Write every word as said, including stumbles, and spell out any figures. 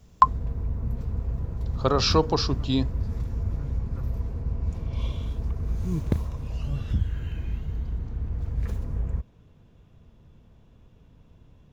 Хорошо, пошути.